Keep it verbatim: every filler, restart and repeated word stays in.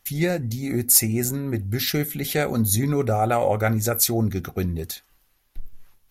Vier Diözesen mit bischöflicher und synodaler Organisation gegründet.